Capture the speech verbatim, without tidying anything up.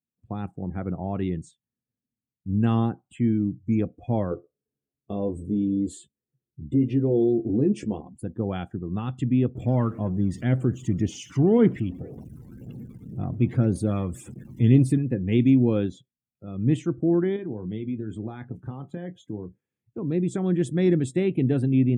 platform, have an audience, not to be a part of these digital lynch mobs that go after people, not to be a part of these efforts to destroy people uh, because of an incident that maybe was uh, misreported, or maybe there's a lack of context, or you know, maybe someone just made a mistake and doesn't need the